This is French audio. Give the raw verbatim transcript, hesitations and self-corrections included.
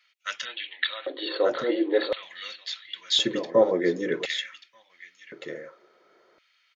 Atteint d'une grave dysenterie, Nestor Lot doit subitement regagner le Caire.